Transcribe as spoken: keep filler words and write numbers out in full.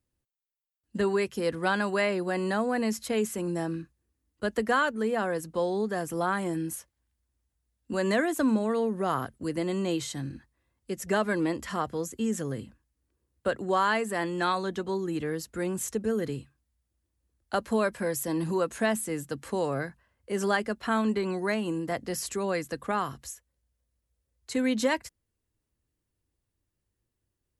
The wicked run away when no one is chasing them, but the godly are as bold as lions. When there is a moral rot within a nation, its government topples easily. But wise and knowledgeable leaders bring stability. A poor person who oppresses the poor is like a pounding rain that destroys the crops. To reject